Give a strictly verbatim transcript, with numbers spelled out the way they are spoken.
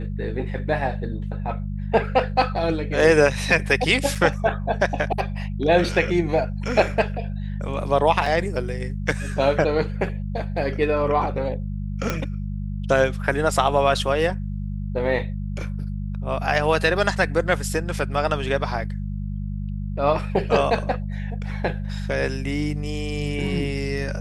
بنحبها في ال- في الحر. اقول لك ايه ايه؟ ده؟ تكييف؟ لا مش تكييف بقى. مروحة يعني ولا ايه؟ طيب تمام. كده مروحه تمام. طيب خلينا صعبة بقى شوية. تمام. هو هو تقريبا احنا كبرنا في السن فدماغنا مش جايبة حاجة. اه. اه. خليني